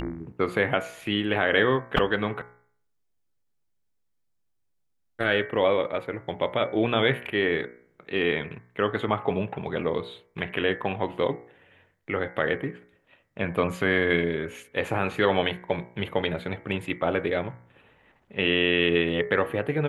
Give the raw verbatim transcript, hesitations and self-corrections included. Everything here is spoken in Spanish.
Entonces así les agrego, creo que nunca he probado hacerlos con papa. Una vez que eh, creo que eso es más común, como que los mezclé con hot dog, los espaguetis. Entonces esas han sido como mis, com- mis combinaciones principales, digamos. Eh, pero fíjate que no